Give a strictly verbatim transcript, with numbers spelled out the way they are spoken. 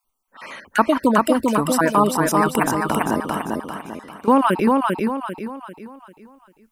Tapahtuma tapahtuma sai alkunsa Tuolloin